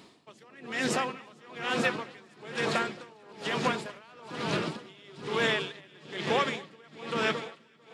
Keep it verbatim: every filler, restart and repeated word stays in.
Emoción inmensa, una emoción grande porque después de tanto tiempo encerrado y tuve el, el, el COVID, estuve a punto de